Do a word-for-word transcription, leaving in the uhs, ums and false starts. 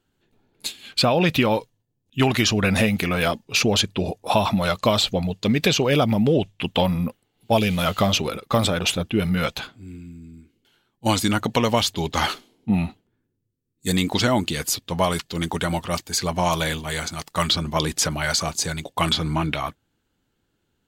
Sä olit jo julkisuuden henkilö ja suosittu hahmo ja kasvo, mutta miten sun elämä muuttui ton valinnan ja kansanedustajatyön myötä? Mm. On siinä aika paljon vastuuta. Mm. Ja niin kuin se onkin, että sut on valittu niin kuin demokraattisilla vaaleilla ja sä oot kansan valitsema ja saat siellä niin kuin kansan mandaat.